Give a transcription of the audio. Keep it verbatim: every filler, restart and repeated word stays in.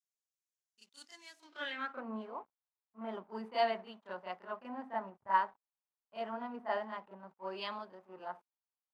Si tú tenías un problema conmigo, me lo pudiste haber dicho. O sea, creo que nuestra amistad era una amistad en la que nos podíamos decir las